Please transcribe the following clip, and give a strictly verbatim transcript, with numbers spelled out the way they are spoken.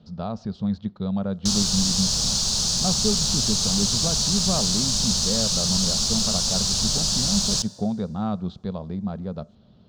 das sessões de Câmara de dois mil e vinte e um. Nasceu de sucessão legislativa a lei que veda a nomeação para cargos de confiança de condenados pela Lei Maria da